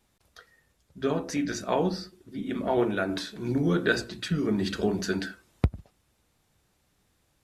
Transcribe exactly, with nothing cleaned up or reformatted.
Dort sieht es aus wie im Auenland, nur dass die Türen nicht rund sind.